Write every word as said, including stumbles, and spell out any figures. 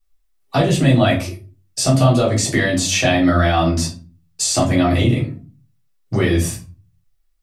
I just mean like sometimes I've experienced shame around something I'm eating with